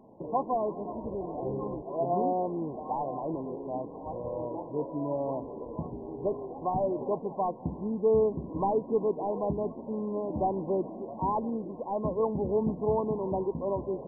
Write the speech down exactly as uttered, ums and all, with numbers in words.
Ich hoffe halt, dass Sie gewinnen. Ähm, ja, der Meinung ist das. Äh, wird eine sechs zwei Doppelpack Siegel. Maike wird einmal netzen, dann wird Ali sich einmal irgendwo rumturnen und dann gibt es auch noch den